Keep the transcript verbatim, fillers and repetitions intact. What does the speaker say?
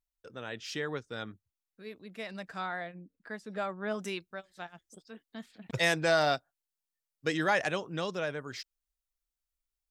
then I'd share with them. We, we'd get in the car and Chris would go real deep, real fast. and, uh, but you're right. I don't know that I've ever